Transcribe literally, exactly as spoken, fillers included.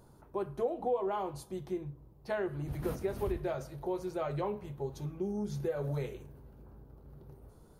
But don't go around speaking terribly, because guess what it does? It causes our young people to lose their way.